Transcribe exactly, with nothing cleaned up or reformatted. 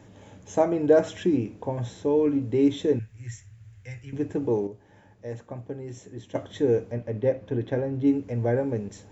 Some industry consolidation is inevitable as companies restructure and adapt to the challenging environment.